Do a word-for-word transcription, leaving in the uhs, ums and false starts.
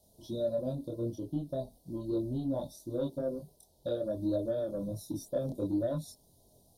generalmente concepita, Wilhelmina Slater era di avere un assistente diverso?